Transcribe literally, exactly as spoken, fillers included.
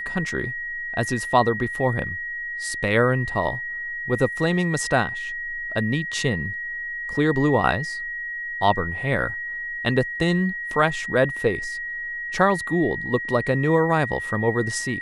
country as his father before him, spare and tall, with a flaming mustache, a neat chin, clear blue eyes, auburn hair, and a thin, fresh red face. Charles Gould looked like a new arrival from over the sea.